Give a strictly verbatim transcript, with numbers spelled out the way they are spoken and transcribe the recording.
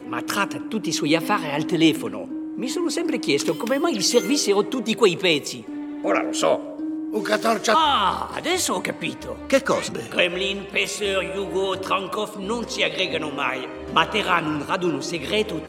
Ma tratta tutti i suoi affari al telefono. Mi sono sempre chiesto come mai gli servissero tutti quei pezzi. Ora lo so. Un quattordici... Ah, adesso ho capito. Che cosa? Kremlin, Pesser, Yugo, Trankov non si aggregano mai, ma terranno un raduno segreto